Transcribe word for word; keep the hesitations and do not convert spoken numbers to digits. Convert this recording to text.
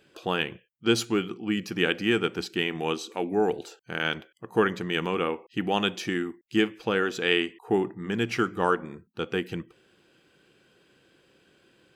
playing. This would lead to the idea that this game was a world, and according to Miyamoto, he wanted to give players a, quote, miniature garden that they can